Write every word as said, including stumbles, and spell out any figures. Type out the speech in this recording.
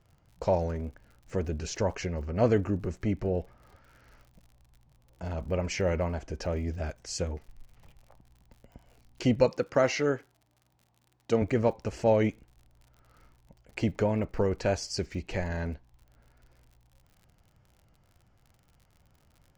calling for the destruction of another group of people. Uh, but I'm sure I don't have to tell you that. So keep up the pressure. Don't give up the fight. Keep going to protests if you can.